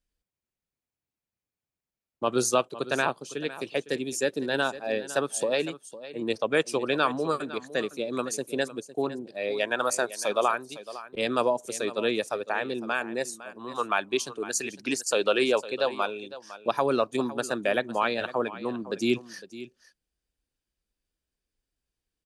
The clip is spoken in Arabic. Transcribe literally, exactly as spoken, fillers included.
ما بالظبط كنت انا هخش لك في الحته دي بالذات، ان انا آه، سبب سؤالي ان طبيعه شغلنا عموما بيختلف. يا اما مثلا في ناس بتكون آه، يعني انا مثلا في صيدله عندي، يا اما بقف في صيدليه فبتعامل مع الناس عموما، مع البيشنت والناس اللي بتجيلي الصيدليه وكده، ومع ال... واحاول ارضيهم مثلا بعلاج معين، احاول اجيب لهم بديل.